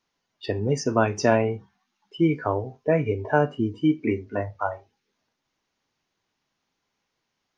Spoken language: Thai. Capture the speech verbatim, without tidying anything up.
ฉันไม่สบายใจที่เขาได้เห็นท่าทีที่เปลี่ยนแปลงไป